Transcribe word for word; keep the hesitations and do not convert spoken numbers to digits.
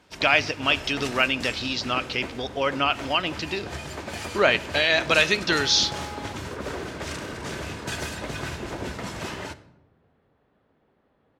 Guys that might do the running that he's not capable or not wanting to do. Right, uh, but I think there's...